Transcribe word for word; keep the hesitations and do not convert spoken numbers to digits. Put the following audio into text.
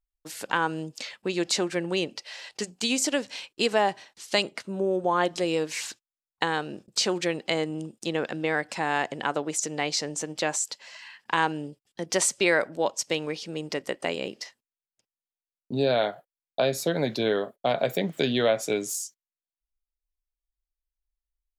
um, where your children went. Do, do you sort of ever think more widely of um, children in, you know, America and other Western nations and just um, disparate what's being recommended that they eat? Yeah, I certainly do. I, I think the U S is